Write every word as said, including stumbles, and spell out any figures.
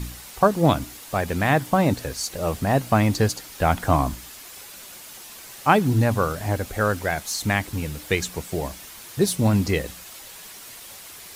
Part one by the Mad Fientist of mad fientist dot com. I've never had a paragraph smack me in the face before. This one did.